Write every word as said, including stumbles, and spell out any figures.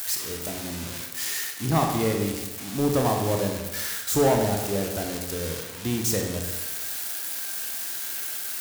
tämmöinen ihan pieni, muutaman vuoden Suomea kiertänyt D J